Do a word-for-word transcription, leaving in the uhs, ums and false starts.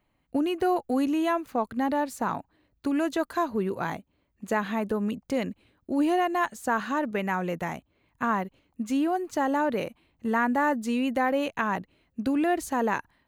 ᱩᱱᱤ ᱫᱚ ᱩᱭᱞᱤᱭᱟᱢ ᱯᱷᱚᱠᱱᱟᱨᱟᱨ ᱥᱟᱣ ᱛᱩᱞᱟᱹᱡᱚᱠᱷᱟ ᱦᱩᱭᱩᱜ ᱟᱭ, ᱡᱟᱦᱟᱸᱭ ᱫᱚ ᱢᱤᱫᱴᱟᱝ ᱩᱭᱦᱟᱹᱨ ᱟᱱᱟᱜ ᱥᱟᱦᱟᱨ ᱵᱮᱱᱟᱣ ᱞᱮᱫᱟᱭ ᱟᱨ ᱡᱤᱭᱚᱱ ᱪᱟᱞᱟᱣ ᱨᱮ ᱞᱟᱸᱫᱟ, ᱡᱤᱣᱤᱫᱟᱲᱮ ᱟᱨ ᱫᱩᱞᱟᱹᱲ ᱥᱟᱞᱟᱜ